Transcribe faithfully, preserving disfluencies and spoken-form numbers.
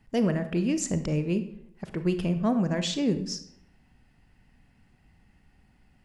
"They went after you," said Davy, "after we came home with our shoes."